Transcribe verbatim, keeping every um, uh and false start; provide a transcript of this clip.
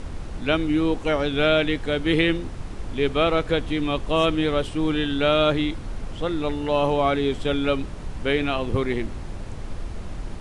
لم يوقع ذلك بهم لبركة مقام رسول الله صلى الله عليه وسلم بين أظهرهم.